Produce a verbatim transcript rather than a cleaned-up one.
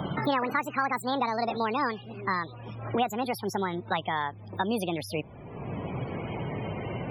You know, when Toxic Holocaust's name got a little bit more known, um, we had some interest from someone like uh, a music industry